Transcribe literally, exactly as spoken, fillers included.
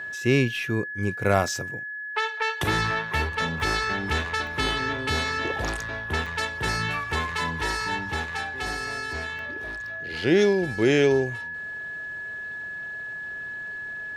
Алексеевичу Некрасову. Жил-был